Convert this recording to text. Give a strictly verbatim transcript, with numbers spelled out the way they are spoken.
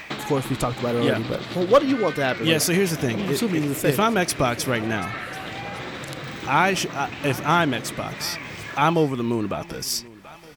Of course, we talked about it already, yeah. but well, what do you want to happen? Yeah, so here's the thing. I'm assuming it, the if I'm Xbox right now, I, sh- I if I'm Xbox, I'm over the moon about this.